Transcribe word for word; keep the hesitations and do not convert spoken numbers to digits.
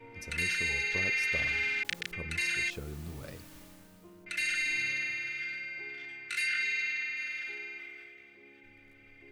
until they saw a bright star that promised to show them the way.